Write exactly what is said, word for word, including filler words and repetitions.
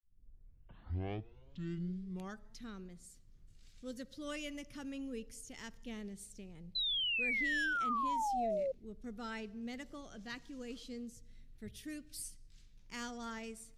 Captain Mark Thomas will deploy in the coming weeks to Afghanistan, where he and his unit will provide medical evacuations for troops, allies,